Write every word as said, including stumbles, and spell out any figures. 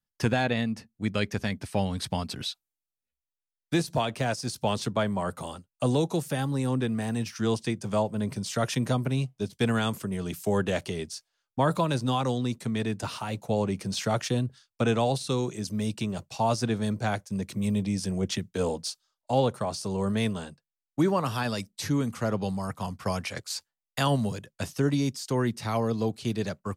To that end, we'd like to thank the following sponsors. This podcast is sponsored by Marcon, a local family-owned and managed real estate development and construction company that's been around for nearly four decades. Marcon is not only committed to high-quality construction, but it also is making a positive impact in the communities in which it builds, all across the Lower Mainland. We want to highlight two incredible Marcon projects. Elmwood, a thirty-eight story tower located at